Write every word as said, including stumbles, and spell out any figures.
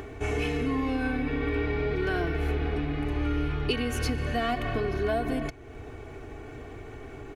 Pure love. It is to that beloved